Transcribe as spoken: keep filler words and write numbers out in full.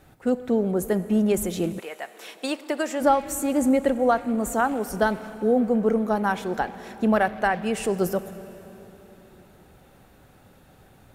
көк туымыздың бейнесі желбіреді. Биіктігі жүз алпыс сегіз метр болатын нысан осыдан он күн бұрын ғана ашылған. Ғимаратта бес жұлдызды